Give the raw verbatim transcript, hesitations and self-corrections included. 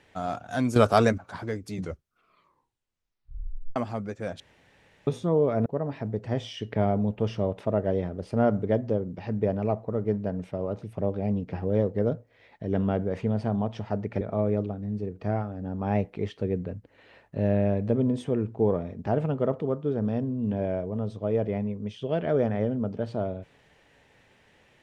آه، انزل اتعلم حاجه جديده. أنا ما حبيتهاش. بص، هو انا الكوره ما حبيتهاش كمطوشه واتفرج عليها، بس انا بجد بحب يعني العب كوره جدا في اوقات الفراغ، يعني كهوايه وكده. لما بيبقى في مثلا ماتش وحد كان اه يلا ننزل بتاع، انا معاك قشطه جدا. آه، ده بالنسبه للكوره. انت عارف انا جربته برضو زمان، آه، وانا صغير، يعني مش صغير قوي، يعني ايام المدرسه.